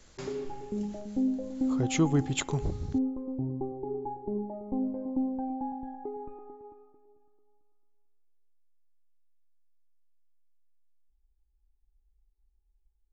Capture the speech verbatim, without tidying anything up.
Хочу выпечку.